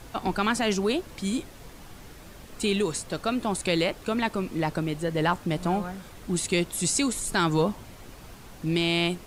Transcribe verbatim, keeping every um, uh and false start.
On commence à jouer, puis t'es lousse. T'as comme ton squelette, comme la, com la comédia de l'art, mettons, ouais, ouais. où ce que tu sais où tu t'en vas, mais